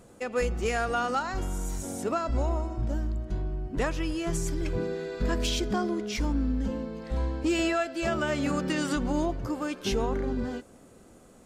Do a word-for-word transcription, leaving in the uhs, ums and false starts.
Где бы делалась свобода, даже если, как считал ученый, ее делают из буквы черной.